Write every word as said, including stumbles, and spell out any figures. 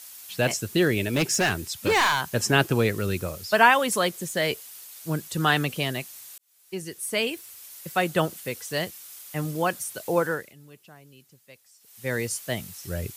That's the theory, and it makes sense. But yeah. That's not the way it really goes. But I always like to say when, to my mechanic, is it safe if I don't fix it? And what's the order in which I need to fix various things? Right.